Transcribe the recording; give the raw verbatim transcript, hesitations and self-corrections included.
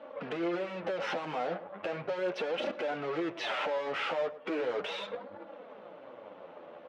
During the summer, temperatures can reach for short periods.